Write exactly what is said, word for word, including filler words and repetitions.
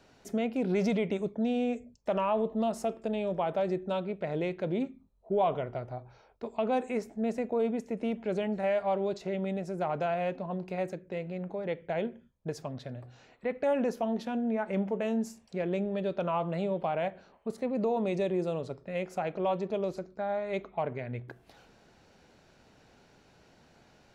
इसमें कि रिजिडिटी, उतनी तनाव उतना सख्त नहीं हो पाता जितना कि पहले कभी हुआ करता था। तो अगर इसमें से कोई भी स्थिति प्रेजेंट है और वो छः महीने से ज़्यादा है तो हम कह सकते हैं कि इनको इरेक्टाइल डिस्फंक्शन है। इरेक्टाइल डिस्फंक्शन या इम्पोटेंस या लिंग में जो तनाव नहीं हो पा रहा है उसके भी दो मेजर रीज़न हो सकते हैं, एक साइकोलॉजिकल हो सकता है, एक ऑर्गेनिक।